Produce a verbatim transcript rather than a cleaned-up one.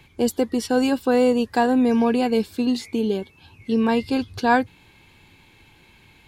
Este episodio fue dedicado en memoria de Phyllis Diller y Michael Clarke.